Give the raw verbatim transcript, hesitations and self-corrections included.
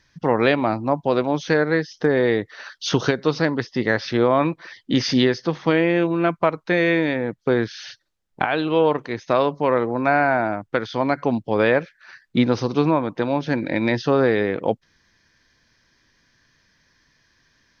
problemas, ¿no? Podemos ser este sujetos a investigación y si esto fue una parte, pues algo orquestado por alguna persona con poder y nosotros nos metemos en, en eso de